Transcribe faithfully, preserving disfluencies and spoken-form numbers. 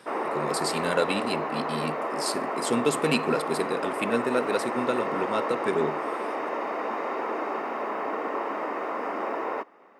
como asesinar a Bill y, y- y se- son dos películas, pues el- al final de la, de la segunda lo, lo mata, pero